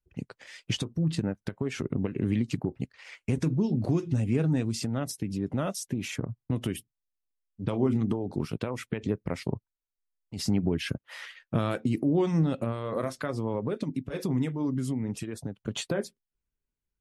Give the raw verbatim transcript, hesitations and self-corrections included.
И что Путин – это такой великий гопник. Это был год, наверное, восемнадцатый-девятнадцатый еще. Ну, то есть довольно долго уже, да, уж пять лет прошло, если не больше. И он рассказывал об этом, и поэтому мне было безумно интересно это прочитать.